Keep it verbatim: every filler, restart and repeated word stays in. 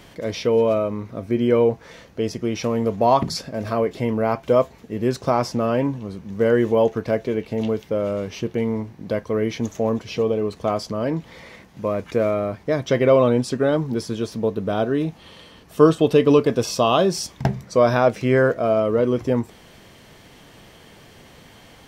I show um, a video basically showing the box and how it came wrapped up. It is class nine. It was very well protected. It came with a shipping declaration form to show that it was class nine. But uh, yeah, check it out on Instagram. This is just about the battery. First, we'll take a look at the size. So I have here uh, red lithium